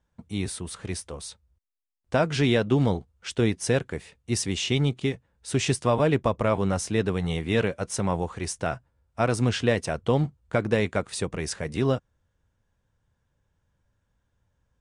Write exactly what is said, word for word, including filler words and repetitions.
Иисус Христос. Также я думал, что и церковь, и священники существовали по праву наследования веры от самого Христа, а размышлять о том, когда и как все происходило,